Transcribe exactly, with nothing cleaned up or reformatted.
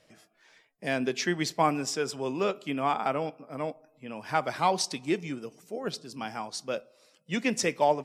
And the tree responds and says, well, look, you know, I, I don't, I don't, you know, have a house to give you. The forest is my house, but you can take all of